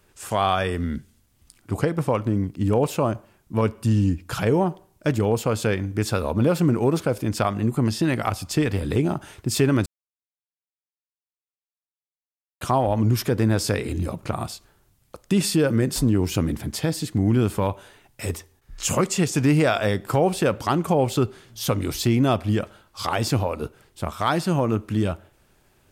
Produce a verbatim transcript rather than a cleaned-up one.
fra øhm, lokalbefolkningen i Hjortshøj, hvor de kræver, at Hjortshøj-sagen bliver taget op. Man laver simpelthen en underskriftindsamling. Nu kan man simpelthen ikke acceptere det her længere. Det sender man krav om, at nu skal den her sag endelig opklares. Og det ser Mensen jo som en fantastisk mulighed for at trykteste det her korps her, brandkorpset, som jo senere bliver rejseholdet. Så rejseholdet bliver